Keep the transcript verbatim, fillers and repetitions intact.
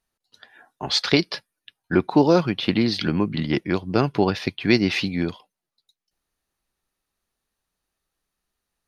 En street, le coureur utilise le mobilier urbain pour effectuer des figures.